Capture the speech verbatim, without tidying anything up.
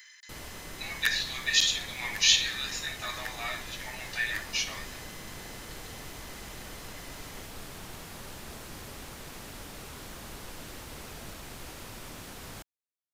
Uma pessoa vestindo uma mochila sentada ao lado de uma montanha rochosa.